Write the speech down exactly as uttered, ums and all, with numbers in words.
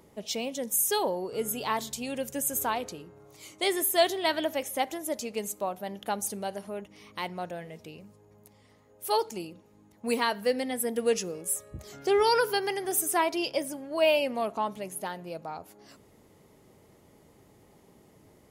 a change, and so is the attitude of the society. There's a certain level of acceptance that you can spot when it comes to motherhood and modernity. Fourthly, we have women as individuals. The role of women in the society is way more complex than the above.